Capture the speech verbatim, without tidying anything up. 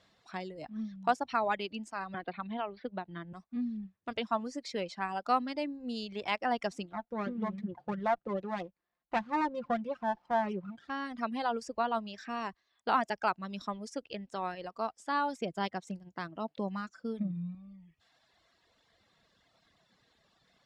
ภัยเลยอ่ะเพราะสภาวะ dead inside มันอาจจะทำให้เรารู้สึกแบบนั้นเนาะมันเป็นความรู้สึกเฉยชาแล้วก็ไม่ได้มี react อะไรกับสิ่งรอบตัวรวมถึงคนรอบตัวด้วยแต่ถ้าเรามีคนที่เขาคอยอยู่ข้างๆทำให้เรารู้สึกว่าเรามีค่าเราอาจจะกลับมามีความรู้สึก enjoy แล้วก็เศร้าเสียใจกับสิ่งต่างๆรอบตัวมากขึ้น